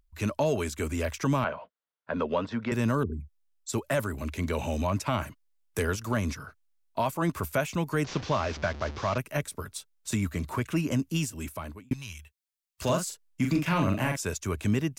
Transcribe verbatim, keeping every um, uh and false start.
can always go the extra mile, and the ones who get in early so everyone can go home on time. There's Grainger, offering professional-grade supplies backed by product experts so you can quickly and easily find what you need. Plus, you can count on access to a committed